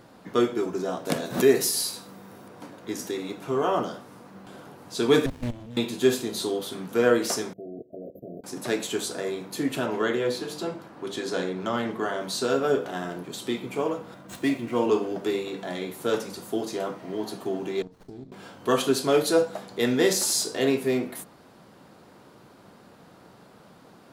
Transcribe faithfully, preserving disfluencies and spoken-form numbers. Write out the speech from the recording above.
boat builders out there. This is the Piranha. So with it, you need to just install some very simple electronics. It takes just a two-channel radio system, which is a nine gram servo, and your speed controller. The speed controller will be a thirty to forty amp water-cooled E S C brushless motor. In this, anything